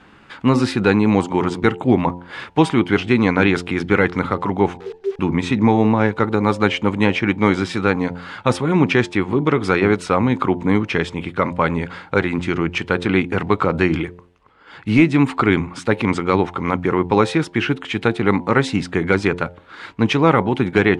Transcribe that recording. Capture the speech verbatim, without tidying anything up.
на заседании Мосгорисбиркома. После утверждения нарезки избирательных округов в Думе седьмого мая, когда назначено внеочередное заседание, о своем участии в выборах заявят самые крупные участники кампании, ориентируют читателей эр бэ ка Дейли. «Едем в Крым» с таким заголовком на первой полосе спешит к читателям российская газета. Начала работать горячая